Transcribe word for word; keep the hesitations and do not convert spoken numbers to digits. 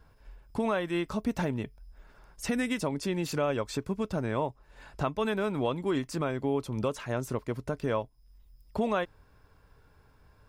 콩 아이디 커피타임님. 새내기 정치인이시라 역시 풋풋하네요. 다음번에는 원고 읽지 말고 좀 더 자연스럽게 부탁해요. 콩 아이